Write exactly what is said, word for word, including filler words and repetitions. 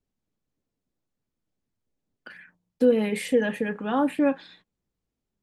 对，是的，是的，主要是